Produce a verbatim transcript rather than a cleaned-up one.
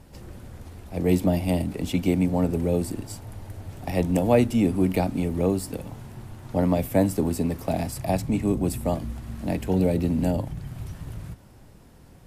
I raised my hand, and she gave me one of the roses. I had no idea who had got me a rose, though. One of my friends that was in the class asked me who it was from, and I told her I didn't know.